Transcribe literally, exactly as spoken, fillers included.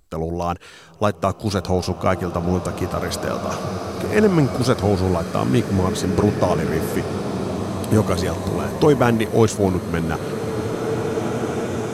laittaa kuset housuun kaikilta muilta kitaristeilta. Enemmän kuset housuun laittaa Mick Marsin brutaali riffi, joka sieltä tulee. Toi bändi olisi voinut mennä